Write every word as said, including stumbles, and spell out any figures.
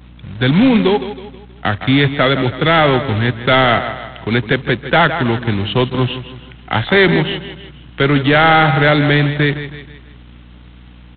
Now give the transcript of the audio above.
del mundo. Aquí está demostrado con esta con este espectáculo que nosotros hacemos, pero ya realmente